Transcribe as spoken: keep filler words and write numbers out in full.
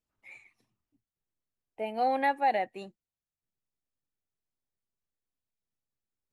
Tengo una para ti.